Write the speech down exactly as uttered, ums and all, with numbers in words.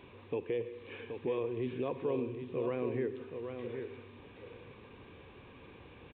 Okay? Okay. Well, he's not from around here. Around here.